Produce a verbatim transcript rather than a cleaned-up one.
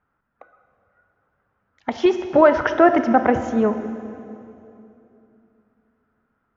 Очисть поиск, что это тебя просил?